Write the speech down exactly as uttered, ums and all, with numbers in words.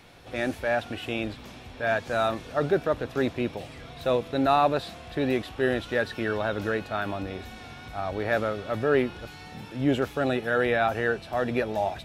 and fast machines that um, are good for up to three people. So the novice to the experienced jet skier will have a great time on these. Uh, we have a, a very user-friendly area out here. It's hard to get lost.